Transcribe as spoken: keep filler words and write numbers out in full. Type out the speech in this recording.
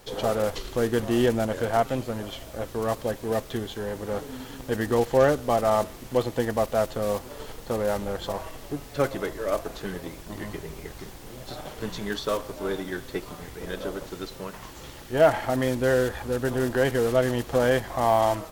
Just try to play good D, and then if it happens, then we just, if we're up like we were up two, so we were able to maybe go for it. But uh, wasn't thinking about that till till the end there. So we talked to you about your opportunity mm-hmm. you're getting here. Just pinching yourself with the way that you're taking advantage of it to this point. Yeah, I mean they're they've been doing great here. They're letting me play. Um,